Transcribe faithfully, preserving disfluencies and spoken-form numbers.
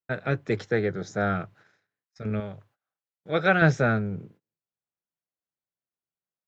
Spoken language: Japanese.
あ会ってきたけどさ、その、若菜さん